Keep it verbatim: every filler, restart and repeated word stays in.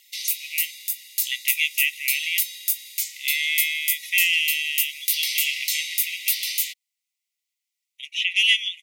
شغال